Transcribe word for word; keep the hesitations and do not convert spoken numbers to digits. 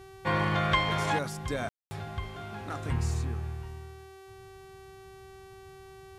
It's just death. Nothing serious.